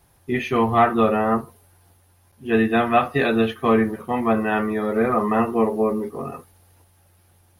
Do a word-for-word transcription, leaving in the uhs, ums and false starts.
یه شوهر دارم. جدیداً وقتی ازش کاری میخوام و نمیاره و من غر غر میکنم.